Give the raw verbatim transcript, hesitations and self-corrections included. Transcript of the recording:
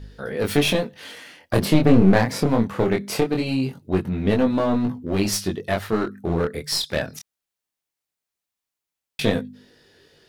efficient, achieving maximum productivity with minimum wasted effort or expense.